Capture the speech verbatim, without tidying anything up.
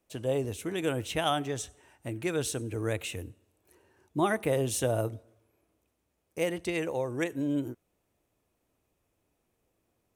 today that's really going to challenge us and give us some direction. Mark has uh, edited or written